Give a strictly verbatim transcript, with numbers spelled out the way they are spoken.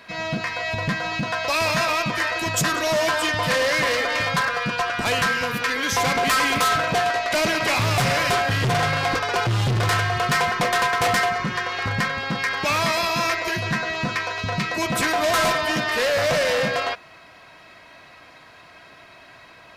बात कुछ रोज के भाई मुश्किल सभी कर जाएगी, बात कुछ रोज के